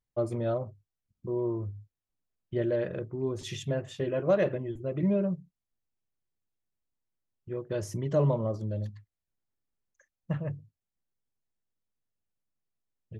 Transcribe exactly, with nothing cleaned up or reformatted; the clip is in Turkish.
Lazım ya. Bu yele, bu şişme şeyler var ya ben yüzme bilmiyorum. Yok ya simit almam lazım benim.